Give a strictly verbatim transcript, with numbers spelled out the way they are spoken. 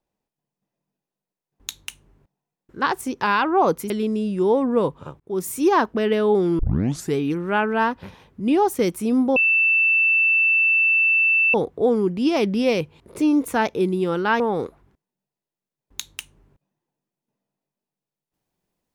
Láti àárọ̀ títí ni yóò rọ̀, kò sí àpẹẹrẹ oòrùn ọ̀sẹ̀ yìí rárá. Ní ọ̀sẹ̀ tí ń bọ̀, oòrùn díẹ̀díẹ̀ tí ń ta ènìyàn láyà.